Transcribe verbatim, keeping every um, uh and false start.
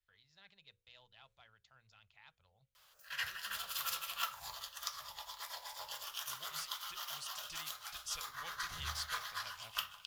He's not going to get bailed out by returns on capital. Well, what was, did, was, did he, so what did he expect to have happen?